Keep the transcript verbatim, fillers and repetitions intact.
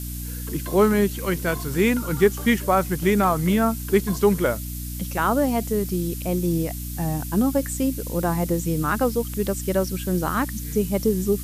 Ich freue mich, euch da zu sehen. Und jetzt viel Spaß mit Lena und mir. Licht ins Dunkle. Ich glaube, hätte die Elli äh, Anorexie oder hätte sie Magersucht, wie das jeder so schön sagt, sie hätte so